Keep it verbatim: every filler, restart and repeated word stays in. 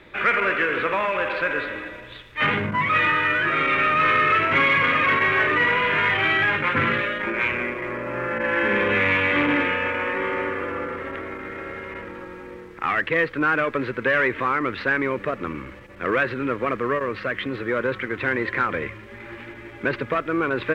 Privileges of all its citizens. Our case tonight opens at the dairy farm of Samuel Putnam, a resident of one of the rural sections of your district attorney's county. Mister Putnam and his